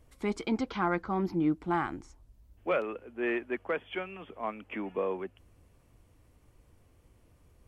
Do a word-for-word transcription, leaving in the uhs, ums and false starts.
fit into CARICOM's new plans? Well, the, the questions on Cuba, which